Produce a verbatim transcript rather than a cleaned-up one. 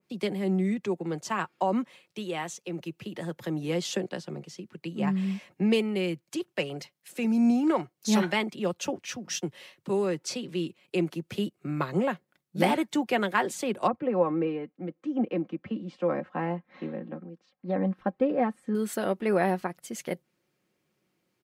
i den her nye dokumentar om D R's M G P, der havde premiere i søndag, som man kan se på D R. Mm. Men øh, dit band, Femininum, ja. som vandt i år to tusind på øh, T V M G P, mangler. Hvad ja. er det, du generelt set oplever med, med din M G P-historie fra Eva Lockmitz? Jamen, fra D R's side, så oplever jeg faktisk, at